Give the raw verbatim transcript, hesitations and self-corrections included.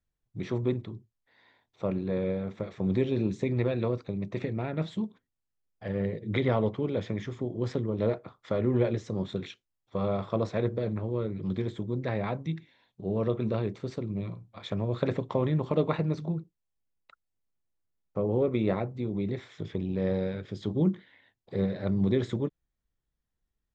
بيشوف بنته. فال... ف- فمدير السجن بقى اللي هو كان متفق معاه نفسه، آه، جري على طول عشان يشوفوا وصل ولا لا، فقالوا له لا لسه ما وصلش. فخلاص عرف بقى ان هو مدير السجون ده هيعدي، وهو الراجل ده هيتفصل م- عشان هو خالف القوانين وخرج واحد مسجون. فهو بيعدي وبيلف في ال- في السجون، آه، قام مدير السجون